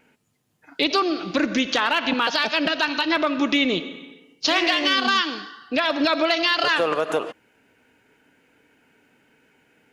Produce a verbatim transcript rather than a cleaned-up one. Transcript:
Itu berbicara di masa akan datang. Tanya Bang Budi ini. Saya nggak ngarang, nggak nggak boleh ngarang. Betul betul.